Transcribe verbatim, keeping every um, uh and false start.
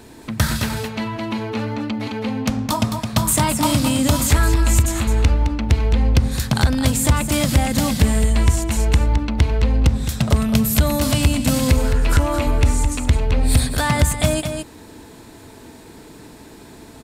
Zeig mir, wie du tanzt, und ich sag dir, wer du bist. Und so wie du guckst, weiß ich.